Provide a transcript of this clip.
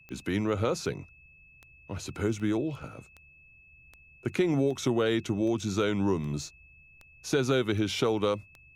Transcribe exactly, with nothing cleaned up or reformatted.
He's been rehearsing. I suppose we all have. The king walks away towards his own rooms, says over his shoulder,